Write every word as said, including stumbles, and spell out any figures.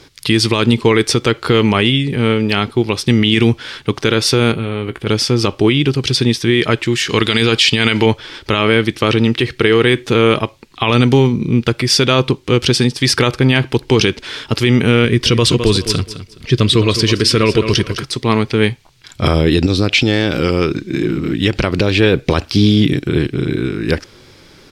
ti z vládní koalice tak mají nějakou vlastně míru, do které se, ve které se zapojí do toho předsednictví, ať už organizačně nebo právě vytvářením těch priorit, a, ale nebo taky se dá to předsednictví zkrátka nějak podpořit. A to vím i třeba z opozice, že tam jsou hlasy, že by se dalo podpořit. Tak co plánujete vy? Jednoznačně je pravda, že platí, jak